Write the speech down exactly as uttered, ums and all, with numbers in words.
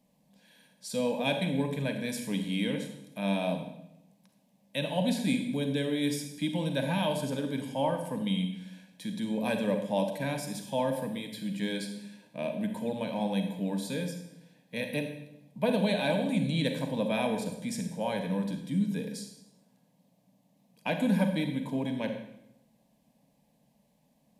So I've been working like this for years. Um, and obviously, when there is people in the house, it's a little bit hard for me to do either a podcast. It's hard for me to just uh, record my online courses. And, and by the way, I only need a couple of hours of peace and quiet in order to do this. I could have been recording my